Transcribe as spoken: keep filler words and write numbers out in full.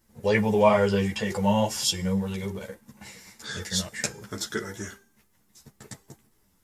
label the wires as you take them off so you know where they go back, if you're not sure. That's a good idea.